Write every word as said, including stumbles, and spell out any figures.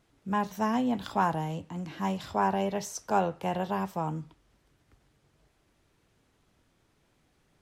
Mae'r ddau yn chwarae yng nghae chwarae'r ysgol ger yr afon.